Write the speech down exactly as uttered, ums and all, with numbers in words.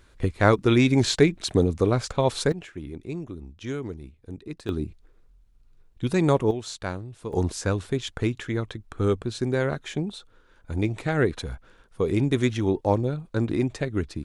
Pick out the leading statesmen of the last half-century in England, Germany, and Italy. Do they not all stand for unselfish, patriotic purpose in their actions, and in character for individual honour and integrity?